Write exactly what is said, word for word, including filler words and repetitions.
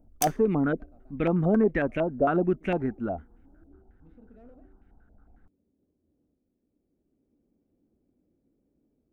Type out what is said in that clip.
असे म्हणत ब्रह्मने त्याचा गालबुच्चा घेतला.